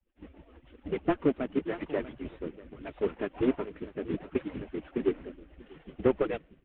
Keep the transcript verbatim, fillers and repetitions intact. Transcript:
n'est pas compatible avec la vie du sol. On a constaté par le cristal détruit, ça détruit des sols. Donc on a